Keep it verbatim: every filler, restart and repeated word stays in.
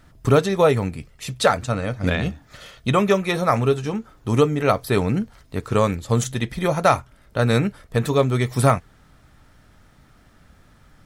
브라질과의 경기 쉽지 않잖아요, 당연히. 네. 이런 경기에서는 아무래도 좀 노련미를 앞세운 그런 선수들이 필요하다라는 벤투 감독의 구상.